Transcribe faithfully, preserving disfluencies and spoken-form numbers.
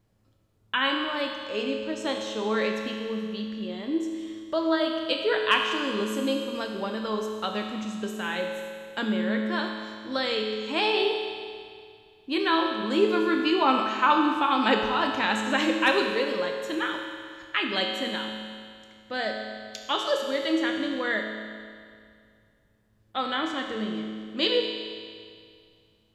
I'm like eighty percent sure it's people with V P Ns, but like if you're actually listening from like one of those other countries besides America, like, hey, you know, leave a review on how you found my podcast, because I, I would really like to know. I'd like to know. But also this weird thing's happening where, oh, now it's not doing it. Maybe,